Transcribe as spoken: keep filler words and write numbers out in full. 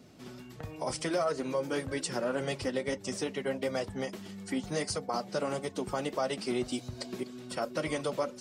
Australia और Zimbabwe के बीच Harare में खेले गए तीसरे टी ट्वेंटी मैच में फिज ने एक सौ बहत्तर रनों की तूफानी पारी खेली थी। छिहत्तर गेंदों पर